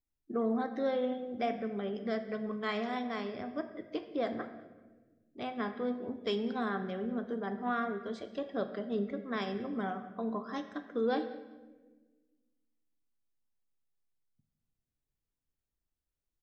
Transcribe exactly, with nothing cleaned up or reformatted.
Đồ hoa tươi đẹp được mấy được, được một ngày hai ngày em vứt tiếc tiền lắm. Nên là tôi cũng tính là nếu như mà tôi bán hoa thì tôi sẽ kết hợp cái hình thức này lúc mà không có khách các thứ ấy.